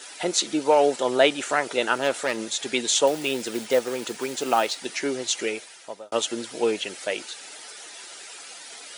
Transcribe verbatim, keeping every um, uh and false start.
Hence it devolved on Lady Franklin and her friends to be the sole means of endeavouring to bring to light the true history of her husband's voyage and fate.